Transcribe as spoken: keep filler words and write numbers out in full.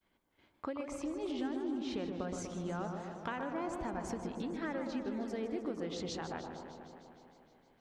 کلکسیون ژان میشل باسکیا قرار است توسط این حراجی به مزایده گذاشته شود.